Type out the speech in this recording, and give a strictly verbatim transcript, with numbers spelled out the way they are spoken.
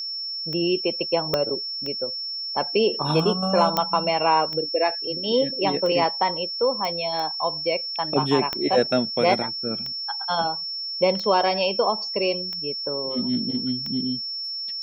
di titik yang baru gitu. Tapi jadi selama Oh, kamera bergerak ini iya, yang iya, iya. kelihatan itu hanya objek tanpa Objek, karakter iya, tanpa dan karakter. uh, dan suaranya itu off screen gitu. Mm, mm, mm, mm, mm.